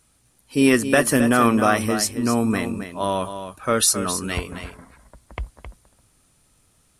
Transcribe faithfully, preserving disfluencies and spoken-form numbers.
He is better known by his "nomen" or personal name.